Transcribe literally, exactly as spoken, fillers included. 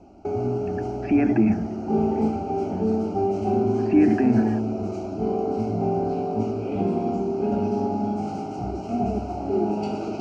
siete, siete,